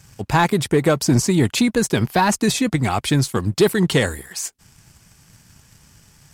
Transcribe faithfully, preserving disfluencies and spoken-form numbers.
Package pickups and see your cheapest and fastest shipping options from different carriers.